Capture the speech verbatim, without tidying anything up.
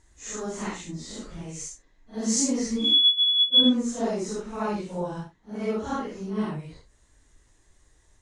Shore attachments took place, and as soon as women's clothes were provided for her, and they were publicly married.